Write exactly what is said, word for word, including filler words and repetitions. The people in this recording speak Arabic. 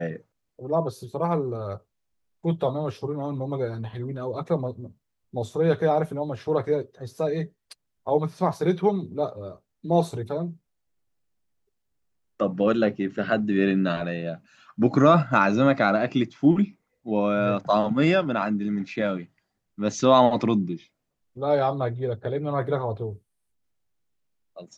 ايوه. لا بس بصراحه الفول والطعميه مشهورين قوي ان هم يعني حلوين قوي، اكله م- مصريه كده، عارف ان هو مشهوره كده تحسها ايه، اول ما تسمع سيرتهم لا مصري فاهم. طب بقول لك ايه، في حد بيرن عليا، بكره هعزمك على اكله فول وطعميه من عند المنشاوي، بس هو ما تردش. لا يا عم هجيلك، كلمني انا هجيلك على طول.